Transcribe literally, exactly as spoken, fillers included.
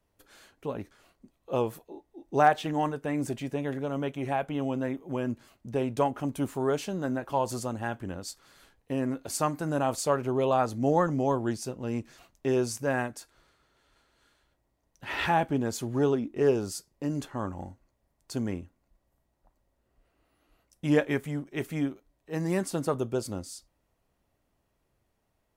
like of latching on to things that you think are going to make you happy, and when they when they don't come to fruition, then that causes unhappiness. And something that I've started to realize more and more recently is that happiness really is internal to me. Yeah, if you if you in the instance of the business,